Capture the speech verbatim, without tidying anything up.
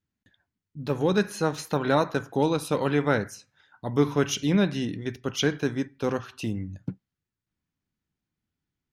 Доводиться вставляти в колесо олівець, аби хоч іноді відпочити від торохтіння.